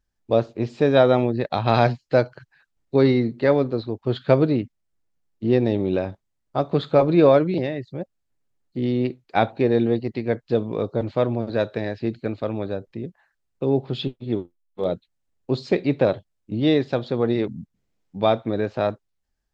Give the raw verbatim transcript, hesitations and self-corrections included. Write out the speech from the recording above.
बस इससे ज्यादा मुझे आज तक कोई क्या बोलते हैं उसको, खुशखबरी ये नहीं मिला है। हाँ, खुशखबरी और भी है इसमें कि आपके रेलवे की टिकट जब कंफर्म हो जाते हैं, सीट कंफर्म हो जाती है, तो वो खुशी की बात। उससे इतर ये सबसे बड़ी बात मेरे साथ